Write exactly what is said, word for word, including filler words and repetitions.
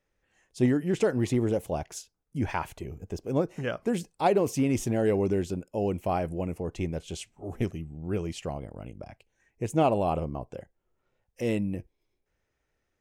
So you're you're starting receivers at flex. You have to at this point. Yeah. There's I don't see any scenario where there's an oh and five, one and fourteen that's just really, really strong at running back. It's not a lot of them out there. And